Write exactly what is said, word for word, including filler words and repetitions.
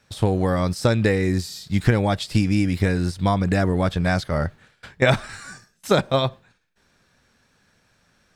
So where on Sundays you couldn't watch T V because mom and dad were watching NASCAR. Yeah. So